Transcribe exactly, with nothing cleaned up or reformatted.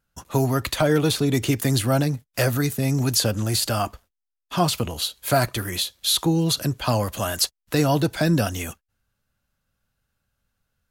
who work tirelessly to keep things running, everything would suddenly stop. Hospitals, factories, schools, and power plants, they all depend on you.